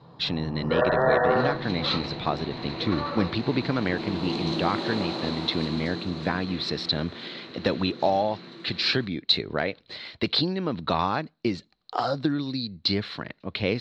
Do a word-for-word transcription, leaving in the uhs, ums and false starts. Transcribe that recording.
in a negative way, but indoctrination is a positive thing too. When people become American, we indoctrinate them into an American value system that we all contribute to, right? The kingdom of God is utterly different, okay?